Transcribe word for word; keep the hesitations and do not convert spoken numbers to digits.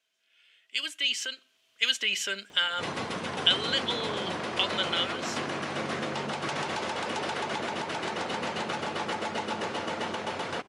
It was decent. It was decent. Um, a little on the nose.